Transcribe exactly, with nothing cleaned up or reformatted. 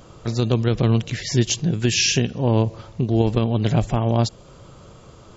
Bardzo dobre warunki fizyczne, wyższy o głowę od Rafała.